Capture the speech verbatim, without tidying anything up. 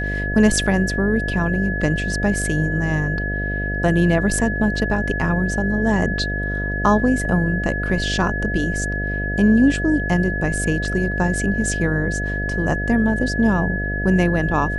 when his friends were recounting adventures by sea and land. But he never said much about the hours on the ledge, always owned that Chris shot the beast, and usually ended by sagely advising his hearers to let their mothers know when they went off